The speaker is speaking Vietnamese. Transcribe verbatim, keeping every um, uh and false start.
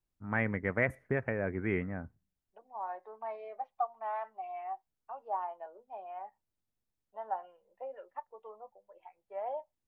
May mấy cái vest viết hay là cái gì ấy nhỉ? Đúng rồi, tôi may vest tông nam nè, áo dài nữ nè, nên là cái lượng khách của tôi nó cũng bị hạn chế.